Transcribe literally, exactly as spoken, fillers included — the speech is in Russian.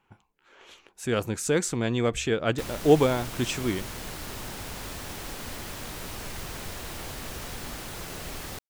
связанных с сексом, и они вообще один, оба ключевые.